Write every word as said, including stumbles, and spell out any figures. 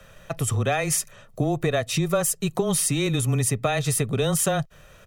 rurais, cooperativas e conselhos municipais de segurança